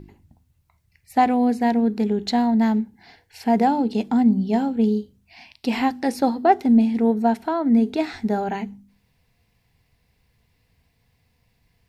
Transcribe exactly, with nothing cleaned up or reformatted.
سر و زر و دل و جانم فدای آن یاری، که حق صحبت مهر و وفا نگه دارد.